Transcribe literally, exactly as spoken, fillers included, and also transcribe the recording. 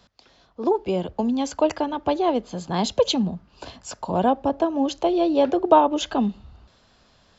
Лупер, у меня сколько она появится, знаешь почему? Скоро потому что я еду к бабушкам.